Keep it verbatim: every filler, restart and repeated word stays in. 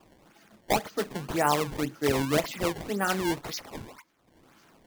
Experts of geology agree yesterday tsunami was described